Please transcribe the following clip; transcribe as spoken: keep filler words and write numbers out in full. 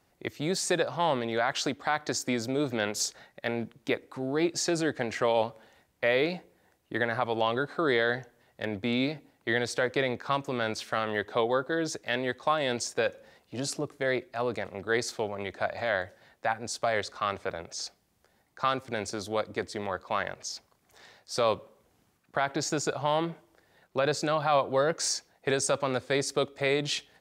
If you sit at home and you actually practice these movements and get great scissor control, A, you're gonna have a longer career, and B, you're gonna start getting compliments from your coworkers and your clients that you just look very elegant and graceful when you cut hair. That inspires confidence. Confidence is what gets you more clients. So practice this at home. Let us know how it works. Hit us up on the Facebook page.